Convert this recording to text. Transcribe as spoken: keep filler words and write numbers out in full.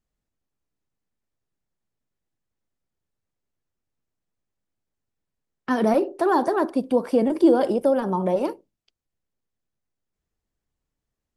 À đấy, tức là tức là thịt chuột khiên nước dừa, ý tôi là món đấy á.